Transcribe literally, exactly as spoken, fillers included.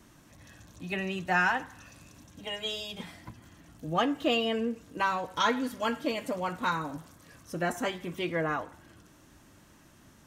You're gonna need that. You're gonna need one can. Now, I use one can to one pound. So that's how you can figure it out.